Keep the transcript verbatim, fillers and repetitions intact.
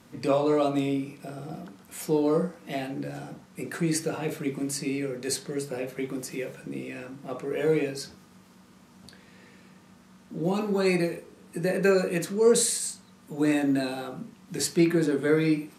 dollar on the uh, floor and uh, increase the high frequency or disperse the high frequency up in the um, upper areas. One way to, the, the, it's worse when um, the speakers are very